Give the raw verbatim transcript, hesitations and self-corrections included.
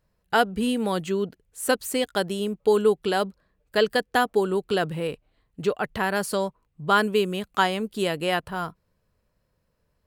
اب بھی موجود سب سے قدیم polo club Calcutta polo club ہے جو اٹھارہ سو بانوے میں قائم کیا گیا تھا۔